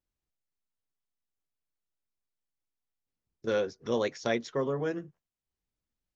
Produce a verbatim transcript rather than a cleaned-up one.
The the like side scroller one?